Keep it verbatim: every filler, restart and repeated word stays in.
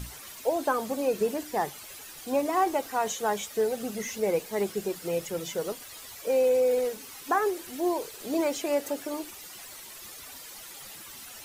oradan buraya gelirken nelerle karşılaştığını bir düşünerek hareket etmeye çalışalım. Ee, ben bu yine şeye takılmış